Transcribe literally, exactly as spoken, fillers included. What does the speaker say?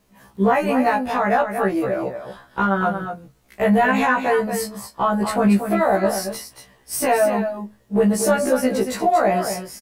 lighting that part up for you. Um, and that happens on the twenty-first. So when the sun goes into Taurus,